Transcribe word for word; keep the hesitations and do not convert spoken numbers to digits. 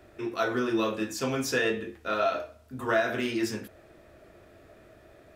I really loved it. Someone said, uh, gravity isn't